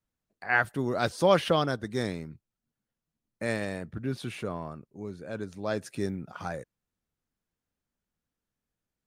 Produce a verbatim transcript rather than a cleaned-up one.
afterward, I saw Sean at the game, and producer Sean was at his light skin height.